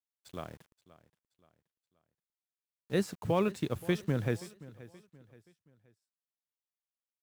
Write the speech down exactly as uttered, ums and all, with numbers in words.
slide, slide, slide, slide. This quality of fish meal has